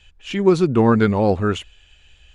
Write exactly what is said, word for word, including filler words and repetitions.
She was adorned in all her